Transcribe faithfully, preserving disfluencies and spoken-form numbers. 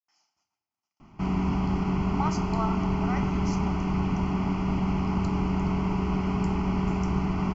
Москва, Равинск.